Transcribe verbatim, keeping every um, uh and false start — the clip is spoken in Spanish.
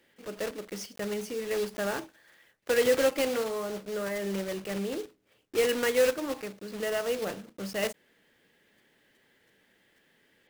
Potter porque sí, también sí le gustaba, pero yo creo que no, no era el nivel que a mí, y el mayor como que pues le daba igual, o sea, es